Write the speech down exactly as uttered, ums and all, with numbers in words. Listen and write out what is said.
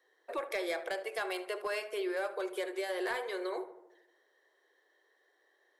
Porque allá prácticamente puede que llueva cualquier día del año, ¿no?